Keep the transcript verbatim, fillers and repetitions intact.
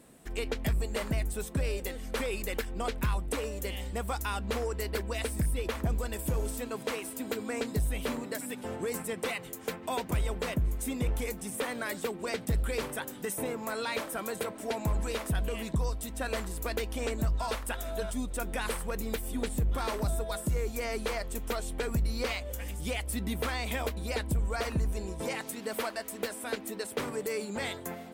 It evident was graded, graded, not outdated, never outmoded. The West you say, I'm gonna feel sin of days to remain the same. Heal the sick, raise the dead, all by your wet. Syndicate designer, your wet the greater. The same my lifetime as the poor man rater. Though we go to challenges, but they can't alter. The truth of gas where they infuse the power. So I say, yeah, yeah, to prosperity, yeah. Yeah, to divine health, yeah, to right living, yeah, to the Father, to the Son, to the Spirit, amen.